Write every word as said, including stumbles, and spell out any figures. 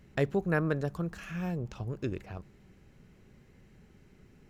ไอ้พวกนั้นมันจะค่อนข้างท้องอืดครับ